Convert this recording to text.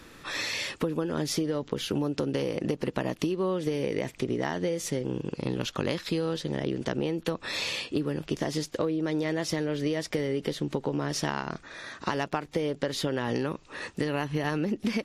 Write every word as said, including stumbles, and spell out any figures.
Pues bueno, han sido pues un montón de, de preparativos, de, de actividades en, en los colegios, en el ayuntamiento, y bueno, quizás hoy y mañana sean los días que dediques un poco más a, a la parte personal, ¿no? Desgraciadamente